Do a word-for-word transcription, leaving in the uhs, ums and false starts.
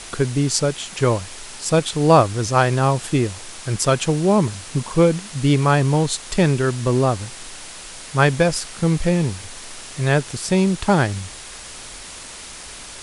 could be such joy, such love as I now feel, and such a woman who could be my most tender beloved, my best companion, and at the same time